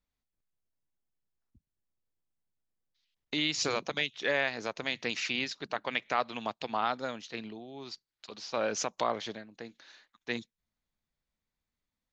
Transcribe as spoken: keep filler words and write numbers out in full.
Isso, exatamente. É, exatamente. Tem físico e está conectado numa tomada onde tem luz, toda essa, essa parte, né? Não tem, tem.